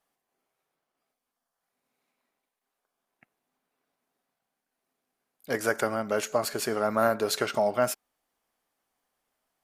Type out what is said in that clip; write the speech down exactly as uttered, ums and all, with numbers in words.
Exactement. Ben, je pense que c'est vraiment, de ce que je comprends,